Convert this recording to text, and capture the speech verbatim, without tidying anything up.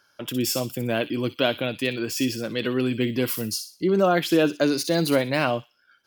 to be something that you look back on at the end of the season that made a really big difference. Even though actually, as as it stands right now,